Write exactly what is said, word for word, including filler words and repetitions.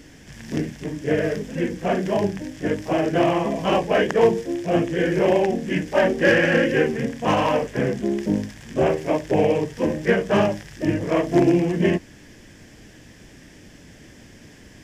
Мы студенты пойдем, все поля обойдем, поживем и потеем и пашем. Наша поступь верна и врагу не